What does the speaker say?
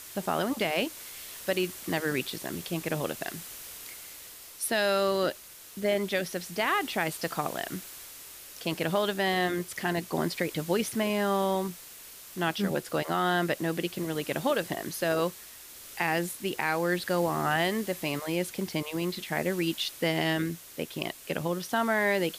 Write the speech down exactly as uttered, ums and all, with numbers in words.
the following day, but he never reaches him. He can't get a hold of him. So then Joseph's dad tries to call him. Can't get a hold of him. It's kind of going straight to voicemail. Not sure mm-hmm. what's going on, but nobody can really get a hold of him. So as the hours go on, the family is continuing to try to reach them. They can't get a hold of Summer. They